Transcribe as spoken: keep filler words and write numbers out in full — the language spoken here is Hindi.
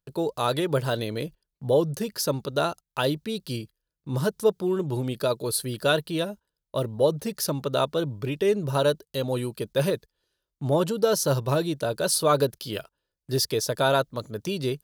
को आगे बढ़ाने में बौद्धिक संपदा आईपी की महत्वपूर्ण भूमिका को स्वीकार किया और बौद्धिक संपदा पर ब्रिटेन भारत एमओयू के तहत मौजूदा सहभागिता का स्वागत किया, जिसके सकारात्मक नतीजे